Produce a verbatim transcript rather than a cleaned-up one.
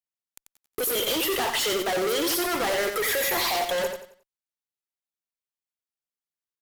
with an introduction by newsletter writer Patricia Happel